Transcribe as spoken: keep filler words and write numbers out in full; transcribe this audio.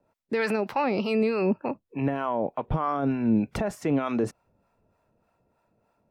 there was no point. He knew. Now, upon testing on this